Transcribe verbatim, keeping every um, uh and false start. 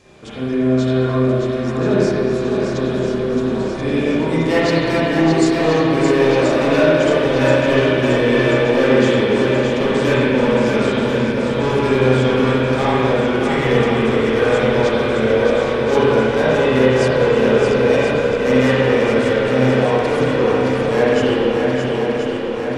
Bugün gerçekten bu misyon meselesinden çok önemli olay yaşıyoruz. Çok güzel bir organizasyon. Bu federasyonun Ankara Türkiye'ye giden başkanları oradan her engelli sporcu arasında engelli federasyonu altı milyon vermiş oldu.